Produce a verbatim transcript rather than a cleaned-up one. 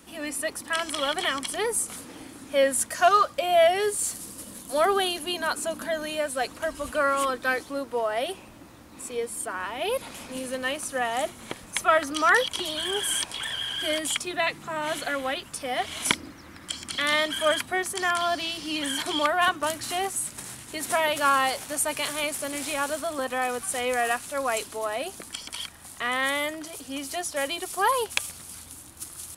He weighs six pounds, eleven ounces. His coat is more wavy, not so curly as like Purple Girl or Dark Blue Boy. See his side. He's a nice red. As far as markings, his two back paws are white tipped. And for his personality, he's more rambunctious. He's probably got the second highest energy out of the litter, I would say, right after White Boy. And he's just ready to play.